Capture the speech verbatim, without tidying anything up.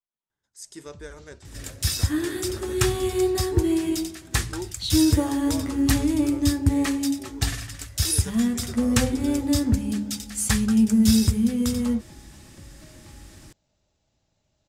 Ce qui va permettre